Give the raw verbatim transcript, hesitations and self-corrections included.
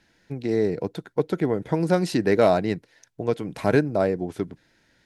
게 어떻게 어떻게 보면 평상시 내가 아닌 뭔가 좀 다른 나의 모습을